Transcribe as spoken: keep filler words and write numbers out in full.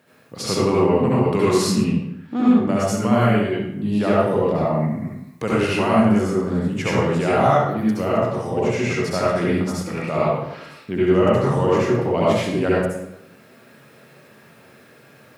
особливо ну, дорослі. Mm. У нас немає ніякого там переживання за нічого. Я відверто хочу, щоб ця країна страждала. І відверто хочу побачити, як